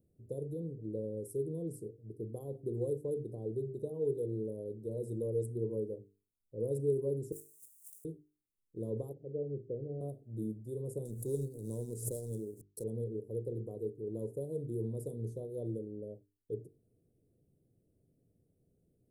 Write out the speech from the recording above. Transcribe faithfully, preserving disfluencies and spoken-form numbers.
ترجم لسيجنالز بتتبعت بالواي فاي بتاع البيت بتاعه للجهاز اللي هو الراسبيري باي ده. الراسبيري باي بيشوف لو بعت حاجه هو مش فاهمها بيديله مثلا تون ان هو مش فاهم الكلام الحاجات اللي اتبعتت له، لو فاهم بيقوم مثلا مشغل